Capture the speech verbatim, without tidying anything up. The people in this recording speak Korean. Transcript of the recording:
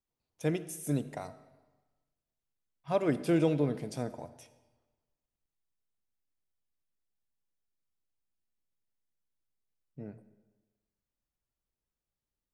재밌으니까 하루 이틀 정도는 괜찮을 것 같아. 응.